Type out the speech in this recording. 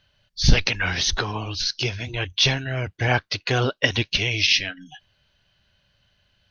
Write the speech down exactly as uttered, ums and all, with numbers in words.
Secondary schools giving a general practical education.